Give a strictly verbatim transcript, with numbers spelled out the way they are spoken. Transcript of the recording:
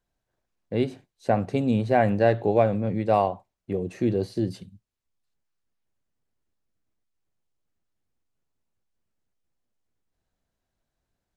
诶，想听你一下你在国外有没有遇到有趣的事情？